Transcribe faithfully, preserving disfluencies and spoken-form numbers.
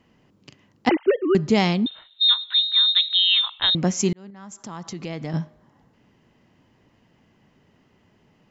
Then Barcelona start together.